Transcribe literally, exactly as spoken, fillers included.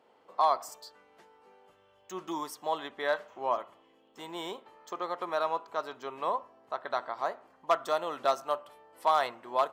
asked to do small repair work. তিনি ছোটখাটো মেরামত কাজের জন্য তাকে ডাকা হয়, but Jainul does not find work